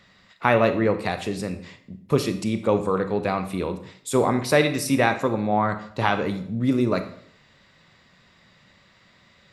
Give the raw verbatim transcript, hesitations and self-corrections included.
highlight reel catches and push it deep, go vertical downfield. So I'm excited to see that for Lamar, to have a really like